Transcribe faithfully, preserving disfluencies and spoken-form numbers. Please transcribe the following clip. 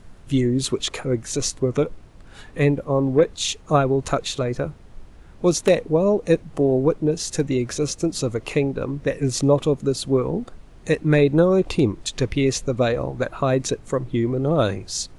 views which coexist with it, and on which I will touch later, was that while it bore witness to the existence of a kingdom that is not of this world, it made no attempt to pierce the veil that hides it from human eyes.